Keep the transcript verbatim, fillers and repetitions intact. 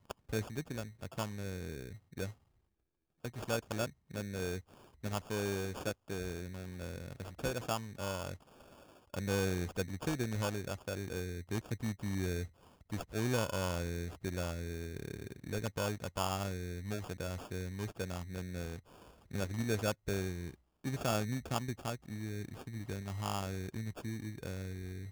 taget til Midtjylland og kom, øh, ja, rigtig glad fra land, men øh, man har øh, sat øh, nogle øh, resultater sammen af, af med stabilitet ind i holdet i hvert fald. Øh, det er ikke fordi, de, øh, de spiller og øh, spiller øh, lækker bold og bare øh, moser deres øh, modstandere, men, øh, men altså lige sat øh, ikke så nye kampe i træk i, øh, i Superligaen og har øh, enogtyve af